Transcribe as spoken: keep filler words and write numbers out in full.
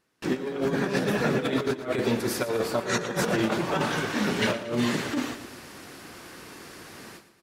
Marketing to sell or something. Um,